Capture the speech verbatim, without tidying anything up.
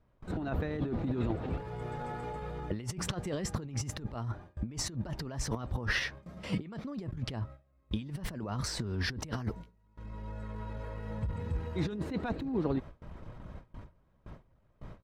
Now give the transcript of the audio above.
Ce qu'on a fait depuis deux ans. Les extraterrestres n'existent pas, mais ce bateau-là se rapproche. Et maintenant, il n'y a plus qu'à. Il va falloir se jeter à l'eau. Et je ne sais pas tout aujourd'hui.